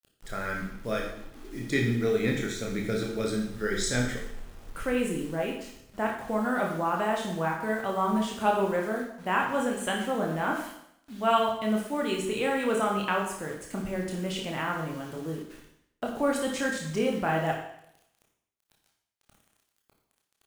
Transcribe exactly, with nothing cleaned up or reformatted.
time, but it didn't really interest them because it wasn't very central. Crazy, right? That corner of Wabash and Wacker along the Chicago River, that wasn't central enough? Well, in the forties, the area was on the outskirts compared to Michigan Avenue and the Loop. Of course, the church did buy that